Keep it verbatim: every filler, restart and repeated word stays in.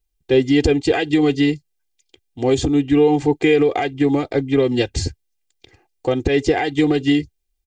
tey jii itam ci àjjuma ji mooy sunu juróom fukkeelu àjjuma ak juróom ñett kon tey ci àjjuma ji